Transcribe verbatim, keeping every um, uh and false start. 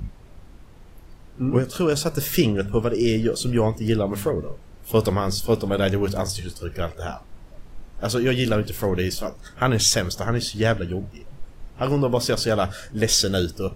Mm. Och jag tror jag satte fingret på vad det är som jag inte gillar med Frodo. Förutom hans, förutom med Elijah Woods ansiktsuttryck och allt det här. Alltså jag gillar inte Frodo i svart. Han är sämst, han är så jävla jobbig. Han går och bara ser så jävla ledsen ut och